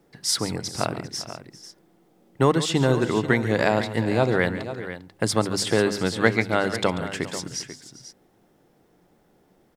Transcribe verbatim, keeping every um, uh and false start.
swingers parties. Nor does she know that it will bring her out in the other end as one of Australia's most recognised dominatrixes.